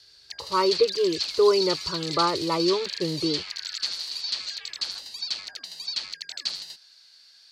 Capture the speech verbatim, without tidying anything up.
ꯈ꯭ꯋꯥꯏꯗꯒꯤ ꯇꯣꯏꯅ ꯐꯪꯕ ꯂꯥꯏꯑꯣꯡꯁꯤꯡꯗꯤ